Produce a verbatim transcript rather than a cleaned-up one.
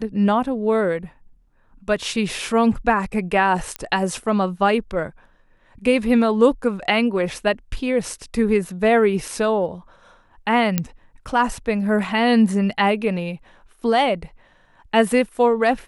not a word, but she shrunk back aghast as from a viper, gave him a look of anguish that pierced to his very soul, and, clasping her hands in agony, fled, as if for refuge.